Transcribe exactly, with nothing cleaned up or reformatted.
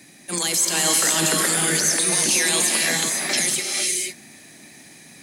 Lifestyle for entrepreneurs you won't hear elsewhere.